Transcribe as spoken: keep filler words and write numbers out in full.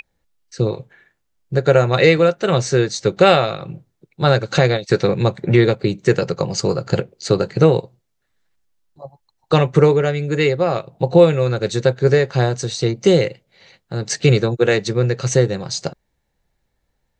そう。だから、まあ、英語だったら、まあ、数値とか、まあ、なんか海外の人と、まあ、留学行ってたとかもそうだから、そうだけど、まあ他のプログラミングで言えば、まあ、こういうのをなんか受託で開発していて、あの月にどんぐらい自分で稼いでました。